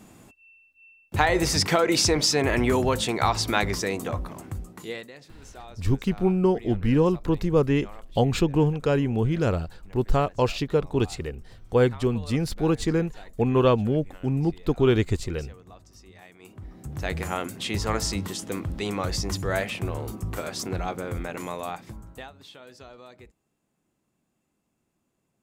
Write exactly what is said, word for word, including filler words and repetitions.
Hey, this is Cody Simpson and you're watching us magazine dot com. ঝুঁকিপূর্ণ ও বিরল প্রতিবাদে অংশগ্রহণকারী মহিলারা প্রথা অস্বীকার করেছিলেন। কয়েকজন জিন্স পরেছিলেন, অন্যরা মুখ উন্মুক্ত করে রেখেছিলেন। Take it home. She's honestly just the, the most inspirational person that I've ever met in my life. Now that the show's over, I get